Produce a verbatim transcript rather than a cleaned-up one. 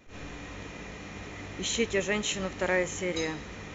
ищите женщину вторая серия